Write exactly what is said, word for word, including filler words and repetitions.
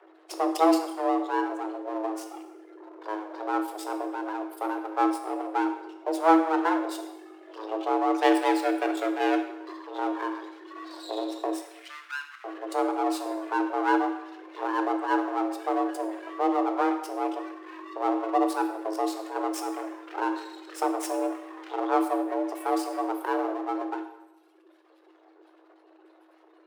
Expectations for all genres are unrealistic, and enough for some people to hope for the best movie, but it's wrong with television. And you can't work those things so good, so bad. And uh, it is this determination about the level, and how much level I was put into the middle of the work to make it, to want to get yourself in a position to make something, uh, something seen, and hopefully bring to fruition in the family and everybody.